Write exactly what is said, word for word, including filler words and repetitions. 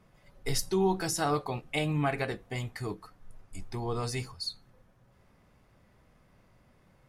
Estuvo casado con Anne Margaret Payne Cooke y tuvo dos hijos.